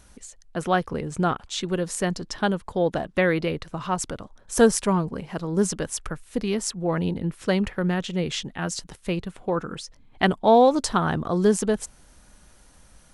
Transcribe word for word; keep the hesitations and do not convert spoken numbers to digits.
As likely as not, she would have sent a ton of coal that very day to the hospital. So strongly had Elizabeth's perfidious warning inflamed her imagination as to the fate of hoarders. And all the time Elizabeth